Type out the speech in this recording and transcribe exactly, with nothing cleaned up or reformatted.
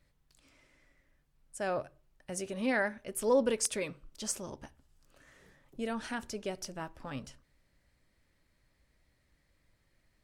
So as you can hear, it's a little bit extreme, just a little bit. You don't have to get to that point.